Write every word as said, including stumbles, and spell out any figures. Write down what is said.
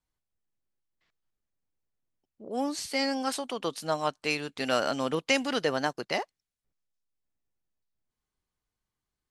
温泉が外とつながっているっていうのは、あの、露天風呂ではなくて？